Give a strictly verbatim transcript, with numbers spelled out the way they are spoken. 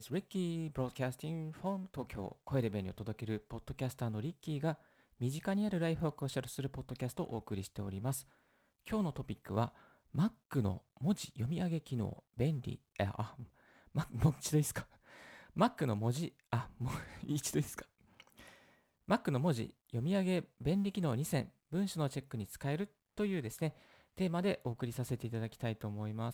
リッキーブロードキャスティングフォーム東京、声で便利を届けるポッドキャスターのリッキーが身近にあるライフワークをシェアするポッドキャストをお送りしております。今日のトピックは Mac の文字読み上げ機能便利えあまもう一度いいですか Mac の文字あもう一度いいですか Mac の文字読み上げ便利機能に選文章のチェックに使えるというですねテーマでお送りさせていただきたいと思います。